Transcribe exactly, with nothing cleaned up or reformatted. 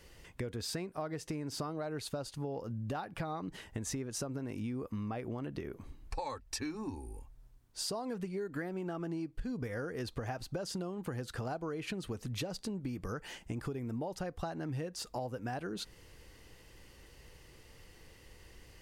Go to Saint Augustine Songwriters Festival dot com and see if it's something that you might want to do. Part two. Song of the Year Grammy nominee Pooh Bear is perhaps best known for his collaborations with Justin Bieber, including the multi-platinum hits All That Matters,